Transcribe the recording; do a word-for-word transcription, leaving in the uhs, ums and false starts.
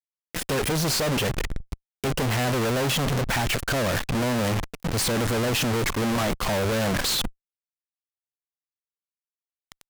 If there is a subject, it can have a relation to the patch of color, namely, the sort of relation which we might call awareness.